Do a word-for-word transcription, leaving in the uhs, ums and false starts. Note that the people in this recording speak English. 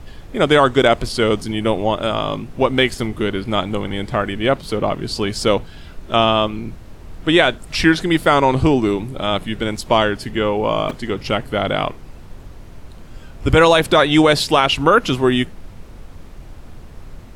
you know, they are good episodes, and you don't want, um, what makes them good is not knowing the entirety of the episode, obviously. So, um, but yeah, Cheers can be found on Hulu, uh, if you've been inspired to go, uh, to go check that out. The better life dot U S slash merch is where you